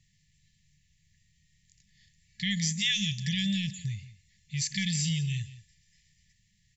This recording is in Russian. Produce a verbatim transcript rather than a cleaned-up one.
Как сделать гранатный из корзины?